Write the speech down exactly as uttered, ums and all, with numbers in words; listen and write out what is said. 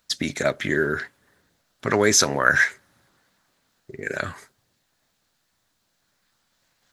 speak up, you're put away somewhere, you know.